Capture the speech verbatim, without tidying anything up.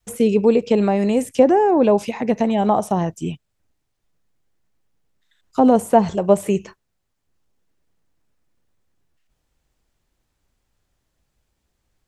بس يجيبوا لك المايونيز كده، ولو في حاجة تانية ناقصة هاتيها. خلاص، سهلة بسيطة.